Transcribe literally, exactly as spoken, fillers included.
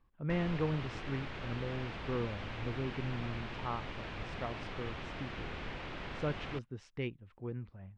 A man going to sleep and a mole's girl, and awakening on top of the Strasbourg steeple. Such was the state of Gwynplaine.